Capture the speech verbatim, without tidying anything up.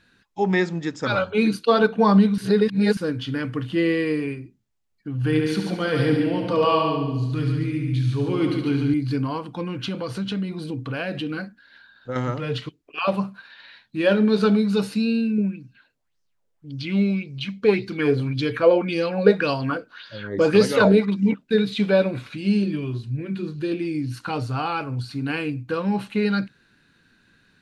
Ou mesmo dia de Cara, a semana? minha história com amigos seria interessante, né? Porque ver isso como é remonta lá aos dois mil e dezoito, dois mil e dezenove, quando eu tinha bastante amigos no prédio, né? No Aham. prédio que eu morava. E eram meus amigos assim, de um de peito mesmo, de aquela união legal, né? É, isso Mas que é esses legal. amigos, muitos deles tiveram filhos, muitos deles casaram-se, né? Então eu fiquei